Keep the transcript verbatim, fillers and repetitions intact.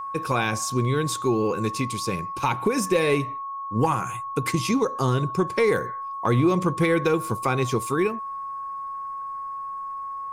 the class when you're in school and the teacher's saying, pop quiz day. Why? Because you were unprepared. Are you unprepared though for financial freedom?